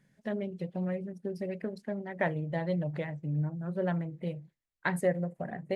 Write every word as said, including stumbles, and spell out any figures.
Exactamente, como dices tú, se ve que buscan una calidad en lo que hacen, ¿no? No solamente hacerlo por hacer.